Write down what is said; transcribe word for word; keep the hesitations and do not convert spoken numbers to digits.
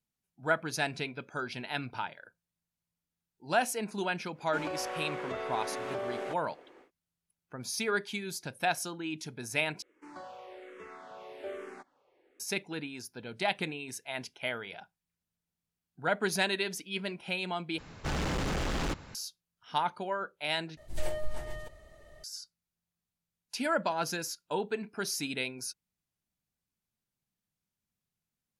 representing the Persian Empire. Less influential parties came from across the Greek world, from Syracuse to Thessaly to Byzantium, Cyclades, the Dodecanese, and Caria. Representatives even came on behalf of Hakor and Tiribazus opened proceedings